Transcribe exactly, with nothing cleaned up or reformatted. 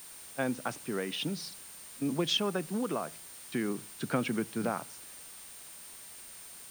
and aspirations, which show they would like to, to contribute to that.